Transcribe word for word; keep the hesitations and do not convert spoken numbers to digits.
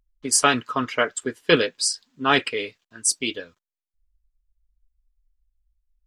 He signed contracts with Philips, Nike, and Speedo.